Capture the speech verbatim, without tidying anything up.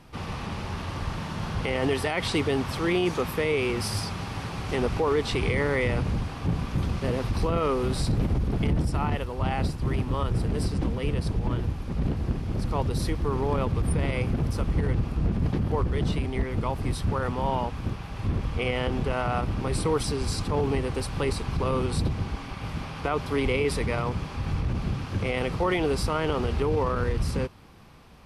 And there's actually been three buffets in the Port Richey area that have closed inside of the last three months, and this is the latest one. It's called the Super Royal Buffet. It's up here in Port Richey near the Gulfview Square Mall. And uh, my sources told me that this place had closed about three days ago. And according to the sign on the door, it says